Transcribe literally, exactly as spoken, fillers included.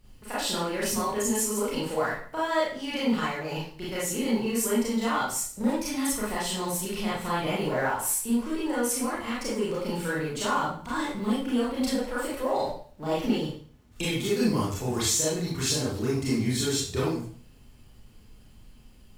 Professional your small business was looking for, but you didn't hire me because you didn't use LinkedIn Jobs. LinkedIn has professionals you can't find anywhere else, including those who aren't actively looking for a new job, but might be open to the perfect role, like me. In a given month, over seventy percent of LinkedIn users don't